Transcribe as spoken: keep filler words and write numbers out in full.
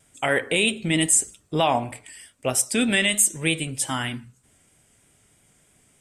are eight minutes long, plus two minutes reading time.